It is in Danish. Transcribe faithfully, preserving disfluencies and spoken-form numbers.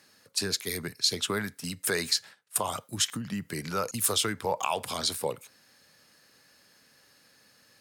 til at skabe seksuelle deepfakes fra uskyldige billeder i forsøg på at afpresse folk.